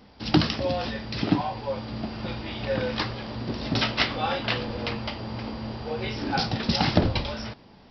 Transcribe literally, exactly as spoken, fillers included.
project artwork could be uh, provided uh, for this kind of